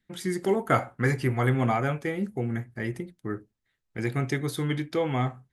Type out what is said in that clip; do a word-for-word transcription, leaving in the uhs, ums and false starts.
precise colocar. Mas aqui, uma limonada não tem nem como, né? Aí tem que pôr. Mas é que eu não tenho costume de tomar.